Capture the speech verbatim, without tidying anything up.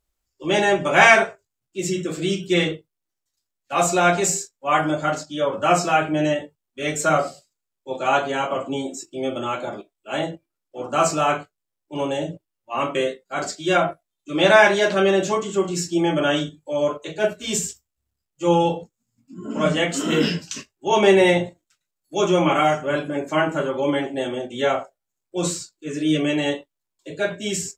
तो मैंने बगैर किसी तफरीक के दस लाख इस वार्ड में खर्च किया और दस लाख मैंने बेग साहब को कहा कि आप अपनी स्कीमें बनाकर लाएं और दस लाख उन्होंने वहाँ पे खर्च किया। जो मेरा एरिया था मैंने छोटी छोटी स्कीमें बनाई और इकतीस जो प्रोजेक्ट्स थे वो मैंने वो जो हमारा डेवलपमेंट फंड था जो गवर्नमेंट ने हमें दिया उसके ज़रिए मैंने इकतीस